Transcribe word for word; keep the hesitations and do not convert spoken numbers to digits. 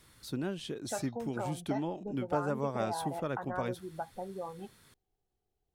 Sonnage, c'est pour justement ne pas avoir à souffrir la comparaison.